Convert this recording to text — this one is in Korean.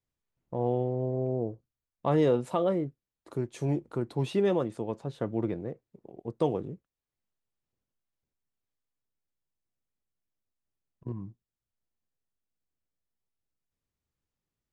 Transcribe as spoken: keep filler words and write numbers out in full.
어, 아니요, 상하이 그 중, 그 도심에만 있어서 사실 잘 모르겠네. 어, 어떤 거지? 음.